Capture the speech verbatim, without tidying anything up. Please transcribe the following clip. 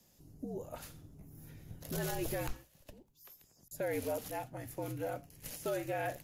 Ooh. Then I got, oops, sorry about that, my phone dropped. So I got